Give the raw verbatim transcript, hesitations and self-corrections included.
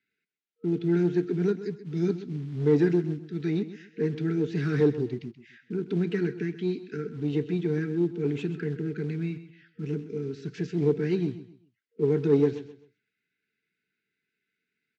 तो थोड़ा उसे मतलब एक बहुत मेजर तो नहीं, लेकिन थोड़ा उससे हाँ हेल्प होती थी। मतलब तुम्हें क्या लगता है कि अ, बीजेपी जो है वो पॉल्यूशन कंट्रोल करने में मतलब सक्सेसफुल हो पाएगी ओवर द इयर्स?